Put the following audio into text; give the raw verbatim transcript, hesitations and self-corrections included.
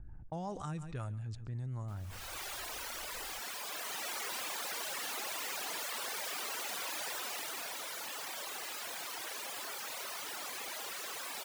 All I've done has been in line.